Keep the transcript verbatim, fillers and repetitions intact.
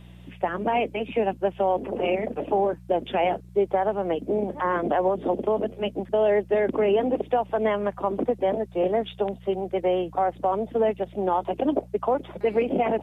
stand by it. They should have this all prepared before the trial. They did have a meeting, and I was hopeful about the meeting. So they're, they're agreeing to stuff, and then when it comes to it, then the jailers don't seem to be corresponding, so they're just not taking them to court. They've reset it